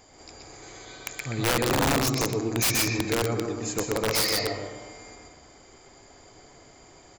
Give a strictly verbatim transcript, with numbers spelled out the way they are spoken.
А я думаю, что в будущем у тебя будет все хорошо.